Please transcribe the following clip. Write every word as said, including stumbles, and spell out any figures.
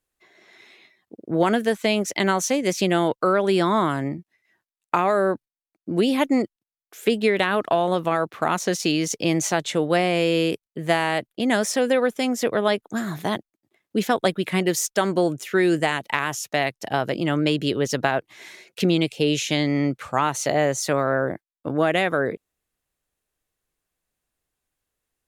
One of the things, and I'll say this, you know, early on, our we hadn't figured out all of our processes in such a way that, you know, so there were things that were like, wow, that we felt like we kind of stumbled through that aspect of it. You know, maybe it was about communication process or whatever.